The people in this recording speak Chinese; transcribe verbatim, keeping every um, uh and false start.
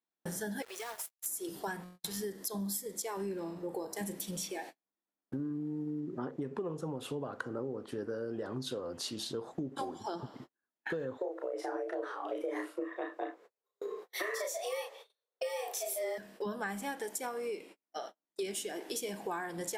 本身会比较喜欢就是中式教育咯，如果这样子听起来。嗯啊，也不能这么说吧，可能我觉得两者其实互补，对，互补一下会更好一点。确实，因为因为其实我们马来西亚的教育，呃，也许一些华人的教